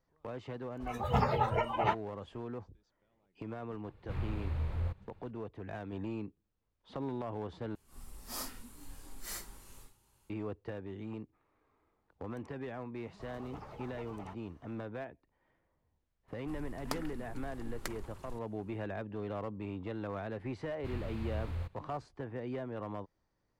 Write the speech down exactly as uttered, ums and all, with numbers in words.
وأشهد أن محمدا عبده ورسوله إمام المتقين وقدوة العاملين صلى الله وسلم والتابعين ومن تبعهم بإحسان إلى يوم الدين. أما بعد، فإن من أجل الأعمال التي يتقرب بها العبد إلى ربه جل وعلا في سائر الأيام، وخاصة في أيام رمضان،